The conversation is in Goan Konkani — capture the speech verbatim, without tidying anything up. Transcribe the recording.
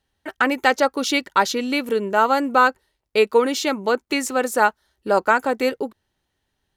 आनी ताच्या कुशीक आशिल्ली वृंदावन बाग एकुणशें बत्तीस वर्सा लोकां खातीर उक्ती